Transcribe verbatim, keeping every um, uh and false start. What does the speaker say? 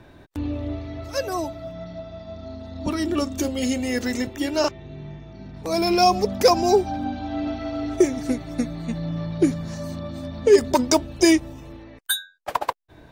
Ano? Marinulad kami hinirilip yan na. Malalamot ka mo. Ay, pagkapti.